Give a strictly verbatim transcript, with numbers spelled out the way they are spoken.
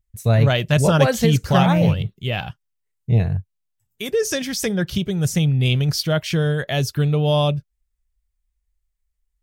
It's like, right. That's not a key plot point. Yeah. Yeah. It is interesting they're keeping the same naming structure as Grindelwald.